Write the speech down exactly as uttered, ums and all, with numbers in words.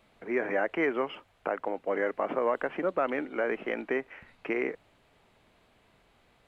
de aquellos, tal como podría haber pasado acá, sino también la de gente que